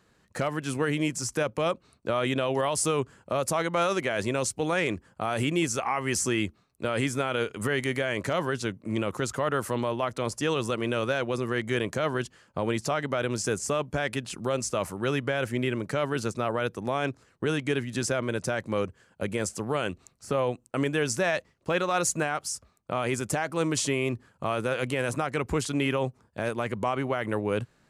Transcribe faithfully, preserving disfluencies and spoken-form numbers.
Coverage is where he needs to step up. Uh, you know, we're also uh, talking about other guys. You know, Spillane, uh, he needs to obviously uh, – he's not a very good guy in coverage. Uh, you know, Chris Carter from uh, Locked On Steelers let me know that. Wasn't very good in coverage. Uh, when he's talking about him, he said sub-package run stuff. Really bad if you need him in coverage. That's not right at the line. Really good if you just have him in attack mode against the run. So, I mean, there's that. Played a lot of snaps. Uh, he's a tackling machine. Uh, that, again, that's not going to push the needle at, like a Bobby Wagner would.